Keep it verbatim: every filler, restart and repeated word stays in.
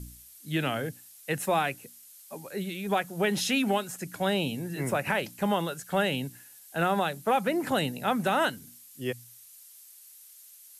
you know, it's like, you, like when she wants to clean, it's mm. like, hey, come on, let's clean. And I'm like, but I've been cleaning. I'm done. Yeah.